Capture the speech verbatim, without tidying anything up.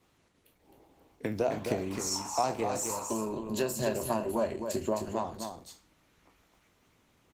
In that case, I guess we'll just have to find a way to drop him out.